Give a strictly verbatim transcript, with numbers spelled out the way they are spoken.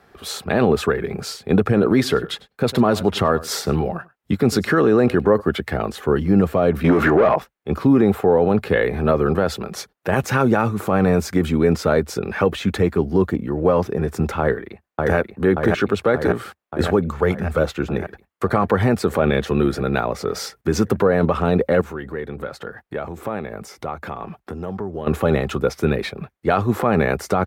analyst ratings, independent research, customizable charts, and more. You can securely link your brokerage accounts for a unified view of your wealth, including four oh one k and other investments. That's how Yahoo Finance gives you insights and helps you take a look at your wealth in its entirety. That big picture perspective is what great investors need. For comprehensive financial news and analysis, visit the brand behind every great investor, yahoo finance dot com, the number one financial destination, yahoo finance dot com.